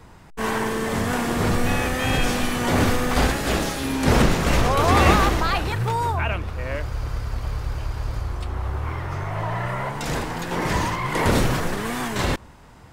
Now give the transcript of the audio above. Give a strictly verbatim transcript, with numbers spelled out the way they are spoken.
Oh, my hippo! I don't care.